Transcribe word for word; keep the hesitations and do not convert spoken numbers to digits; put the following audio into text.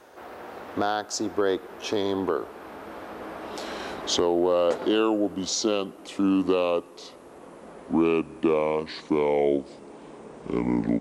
maxi brake chamber. So uh, air will be sent through that red dash valve, and it'll